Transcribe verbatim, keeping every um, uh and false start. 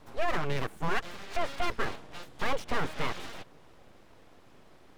You don't need a fork, just pepper. French toast steps.